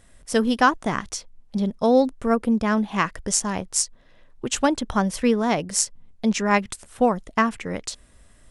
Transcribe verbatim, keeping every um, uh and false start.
So he got that, and an old broken-down hack besides, which went upon three legs, and dragged the fourth after it.